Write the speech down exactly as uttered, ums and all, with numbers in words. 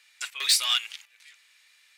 focused on